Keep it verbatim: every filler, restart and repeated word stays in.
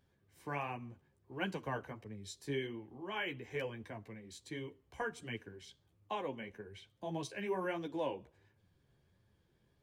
from rental car companies to ride-hailing companies to parts makers, automakers, almost anywhere around the globe.